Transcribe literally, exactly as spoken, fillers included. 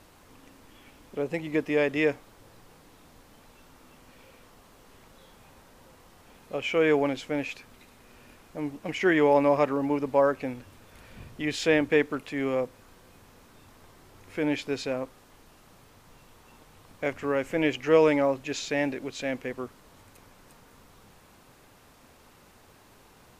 But I think you get the idea. I'll show you when it's finished. I'm, I'm sure you all know how to remove the bark and use sandpaper to uh, finish this out. After I finish drilling, I'll just sand it with sandpaper.